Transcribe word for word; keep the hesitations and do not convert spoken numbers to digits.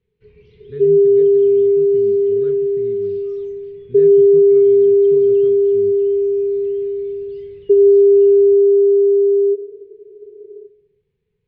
لا ده انت بجد اللي المفروض تجيبه، والله المفروض تجيبه يعني. لا في الفترة السوداء بتاع برشلونة.